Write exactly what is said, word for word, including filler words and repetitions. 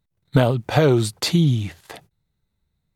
Malposed teeth.